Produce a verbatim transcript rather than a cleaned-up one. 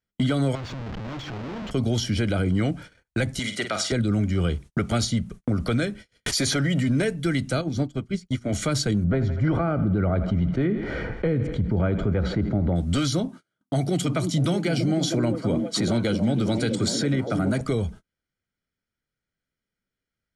Il y en aura sur l'autre gros sujet de la réunion, l'activité partielle de longue durée. Le principe, on le connaît, c'est celui d'une aide de l'État aux entreprises qui font face à une baisse durable de leur activité, aide qui pourra être versée pendant deux ans, en contrepartie d'engagements sur l'emploi, ces engagements devant être scellés par un accord